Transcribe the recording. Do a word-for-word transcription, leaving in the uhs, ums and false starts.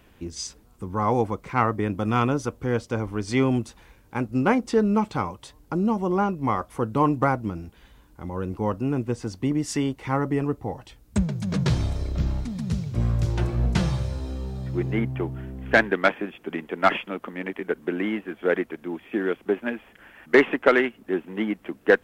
The row over Caribbean bananas appears to have resumed, and nineteen not out, another landmark for Don Bradman. I'm Oren Gordon, and this is B B C Caribbean Report. We need to send a message to the international community that Belize is ready to do serious business. Basically, there's need to get